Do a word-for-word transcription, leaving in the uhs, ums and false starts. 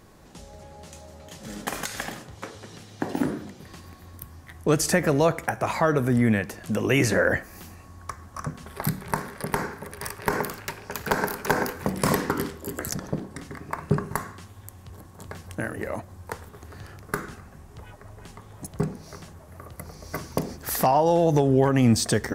Let's take a look at the heart of the unit, the laser. There we go. Follow the warning sticker.